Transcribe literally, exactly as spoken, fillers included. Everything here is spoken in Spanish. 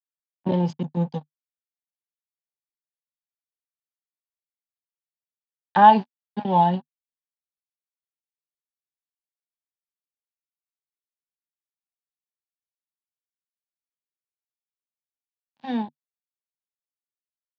Del instituto. Ay, qué guay. Mm.